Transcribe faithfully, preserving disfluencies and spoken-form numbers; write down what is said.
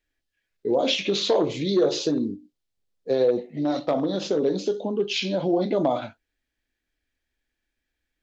Eu acho que eu só vi, assim, é, na tamanha excelência quando tinha Juan Gamarra.